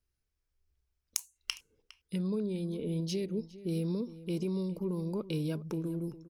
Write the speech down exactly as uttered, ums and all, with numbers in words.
Emmunyeenye enjeru emu eri mu nkulungo eya bbululu.